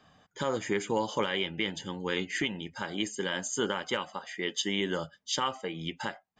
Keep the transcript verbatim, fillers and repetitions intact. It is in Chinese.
他的学说后来演变成为逊尼派伊斯兰四大教法学之一的沙斐仪派。